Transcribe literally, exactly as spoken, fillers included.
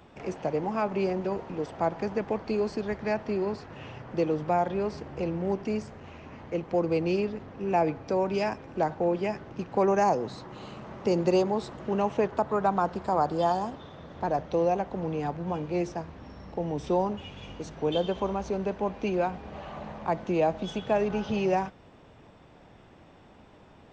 estaremos abriendo los parques deportivos y recreativos de los barrios El Mutis, El Porvenir, La Victoria, La Joya y Colorados. Tendremos una oferta programática variada para toda la comunidad bumanguesa, como son escuelas de formación deportiva, actividad física dirigida,